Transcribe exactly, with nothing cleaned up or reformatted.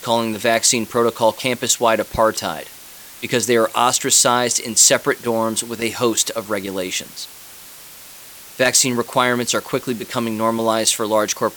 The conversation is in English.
calling the vaccine protocol campus-wide apartheid, because they are ostracized in separate dorms with a host of regulations. Vaccine requirements are quickly becoming normalized for large corporations.